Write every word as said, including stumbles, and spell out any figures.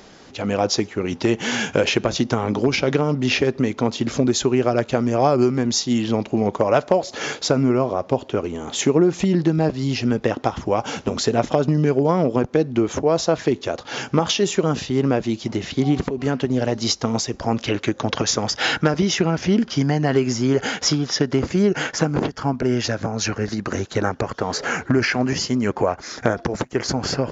Caméra de sécurité, euh, je sais pas si tu as un gros chagrin, Bichette, mais quand ils font des sourires à la caméra, eux, même s'ils en trouvent encore la force, ça ne leur rapporte rien. Sur le fil de ma vie, je me perds parfois. Donc c'est la phrase numéro un, on répète deux fois, ça fait quatre. Marcher sur un fil, ma vie qui défile, il faut bien tenir la distance et prendre quelques contresens. Ma vie sur un fil qui mène à l'exil, s'il se défile, ça me fait trembler, j'avance, j'aurais vibré, quelle importance. Le chant du cygne, quoi, euh, pourvu qu'elle s'en sorte.